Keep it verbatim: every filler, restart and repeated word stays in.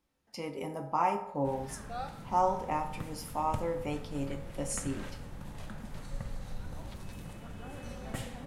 in the by-polls held after his father vacated the seat.